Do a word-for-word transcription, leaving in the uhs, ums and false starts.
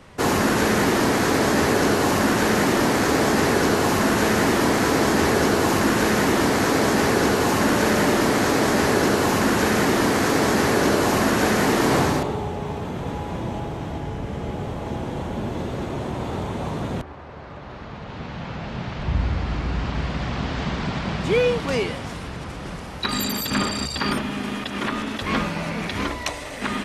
Gee whiz!